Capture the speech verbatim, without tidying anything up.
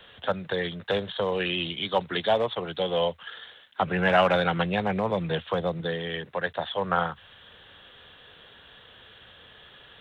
bastante intenso y, y complicado, sobre todo a primera hora de la mañana, ¿no? Donde fue donde por esta zona